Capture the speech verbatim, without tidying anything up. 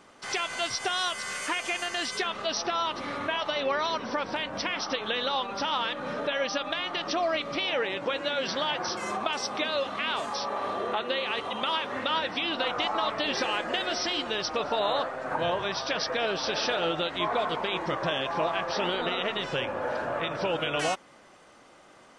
Jumped the start. Häkkinen has jumped the start. Now they were on for a fantastically long time. There is a mandatory period when those lights must go out. And they, in my, my view, they did not do so. I've never seen this before. Well, this just goes to show that you've got to be prepared for absolutely anything in Formula One.